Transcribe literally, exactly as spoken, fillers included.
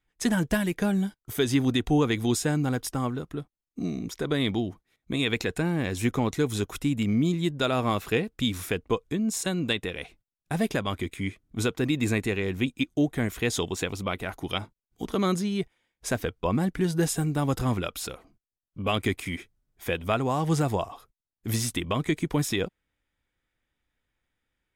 Tu sais, dans le temps à l'école, là, vous faisiez vos dépôts avec vos scènes dans la petite enveloppe. Là. Hum, c'était bien beau. Mais avec le temps, à ce vieux compte-là vous a coûté des milliers de dollars en frais, puis vous ne faites pas une scène d'intérêt. Avec la Banque Q, vous obtenez des intérêts élevés et aucun frais sur vos services bancaires courants. Autrement dit, ça fait pas mal plus de scènes dans votre enveloppe, ça. Banque Q. Faites valoir vos avoirs. Visitez banque q point c a.